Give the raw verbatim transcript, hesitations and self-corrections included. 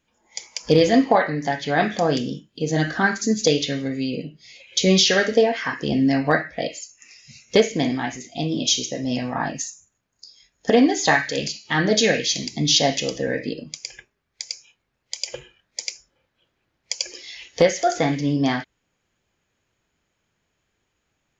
It is important that your employee is in a constant state of review to ensure that they are happy in their workplace. This minimizes any issues that may arise. Put in the start date and the duration and schedule the review. This will send an email